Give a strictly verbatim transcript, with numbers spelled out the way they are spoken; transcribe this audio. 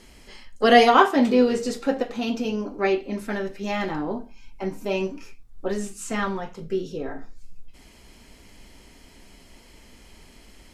What I often do is just put the painting right in front of the piano and think, what does it sound like to be here?